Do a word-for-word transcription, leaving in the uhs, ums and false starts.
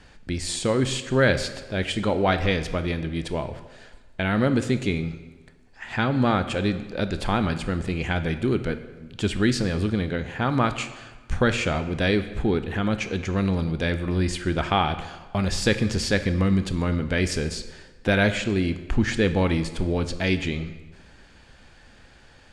be so stressed they actually got white hairs by the end of year twelve. And I remember thinking how much, I did at the time, I just remember thinking how they do it, but just recently I was looking and going, how much pressure would they have put and how much adrenaline would they have released through the heart on a second to second, moment to moment basis that actually push their bodies towards aging